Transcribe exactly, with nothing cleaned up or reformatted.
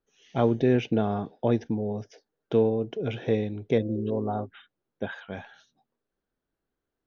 Awdur na oedd modd dod yr hen genyn olaf ddechrau.